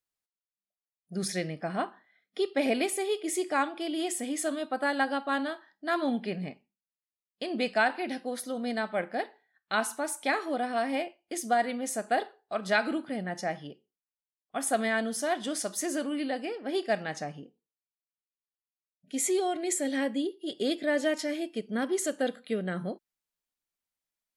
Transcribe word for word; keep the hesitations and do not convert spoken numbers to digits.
दूसरे ने कहा कि पहले से ही किसी काम के लिए सही समय पता लगा पाना नामुमकिन है। इन बेकार के ढकोसलों में ना पड़कर आसपास क्या हो रहा है इस बारे में सतर्क और जागरूक रहना चाहिए और समयानुसार जो सबसे जरूरी लगे वही करना चाहिए। किसी और ने सलाह दी कि एक राजा चाहे कितना भी सतर्क क्यों ना हो,